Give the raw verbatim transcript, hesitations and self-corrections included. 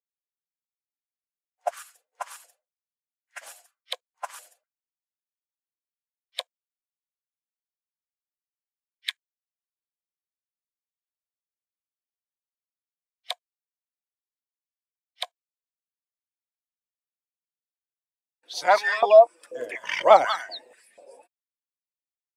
Saddle up and ride.